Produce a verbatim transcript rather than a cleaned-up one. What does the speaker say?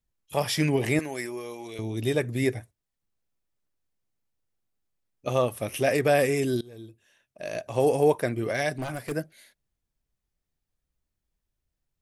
خاشين وغين و- و- وليله كبيره. اه، فتلاقي بقى ايه ال... ال- آه، هو هو كان بيبقى قاعد معانا كده.